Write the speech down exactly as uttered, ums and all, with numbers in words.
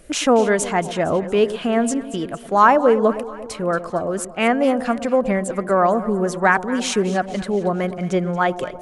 shoulders had Joe, big hands and feet, a flyaway look to her clothes, and the uncomfortable appearance of a girl who was rapidly shooting up into a woman and didn't like it.